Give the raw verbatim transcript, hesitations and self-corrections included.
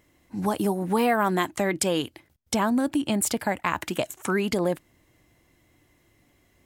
what you'll wear on that third date. Download the Instacart app to get free delivery.